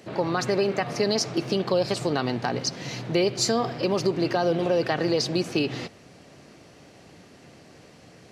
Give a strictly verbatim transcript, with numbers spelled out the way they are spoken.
Con más de veinte acciones y cinco ejes fundamentales. De hecho, hemos duplicado el número de carriles bici